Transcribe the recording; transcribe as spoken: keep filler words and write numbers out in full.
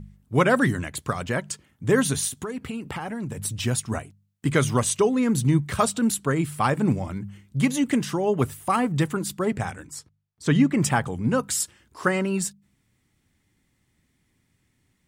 Whatever your next project, there's a spray paint pattern that's just right. Because Rust-Oleum's new Custom Spray five in one gives you control with five different spray patterns. So you can tackle nooks, crannies,